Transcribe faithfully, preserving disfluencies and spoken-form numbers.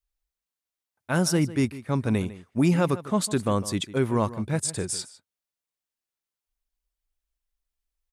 As a big company, we have a cost advantage over our competitors.